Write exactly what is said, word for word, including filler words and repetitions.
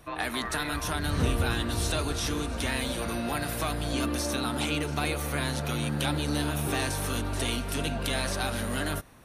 Every time I'm trying to leave, I end up stuck with you again. You're the one that fucked me up, but still I'm hated by your friends. Girl, you got me living fast, foot deep through the gas. I've been running